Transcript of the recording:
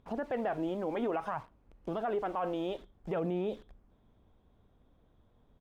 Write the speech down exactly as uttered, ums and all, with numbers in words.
ถ้าจะเป็นแบบนี้หนูไม่อยู่แล้วค่ะหนูต้องการรีฟันตอนนี้เดี๋ยวนี้